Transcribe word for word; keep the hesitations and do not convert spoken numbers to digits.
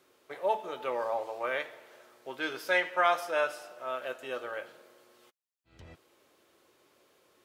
We open the door all the way. We'll do the same process uh, at the other end.